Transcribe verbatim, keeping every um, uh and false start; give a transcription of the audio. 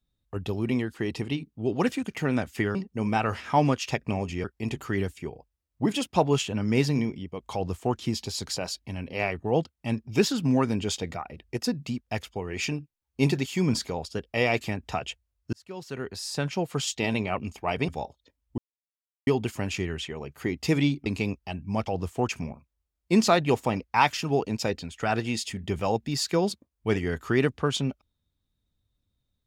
or diluting your creativity? Well, what if you could turn that fear, no matter how much technology, into creative fuel? We've just published an amazing new ebook called The Four Keys to Success in an A I World. And this is more than just a guide. It's a deep exploration into the human skills that A I can't touch, the skills that are essential for standing out and thriving. Involved. Real differentiators here like creativity, thinking, and much called The Forge More. Inside, you'll find actionable insights and strategies to develop these skills, whether you're a creative person,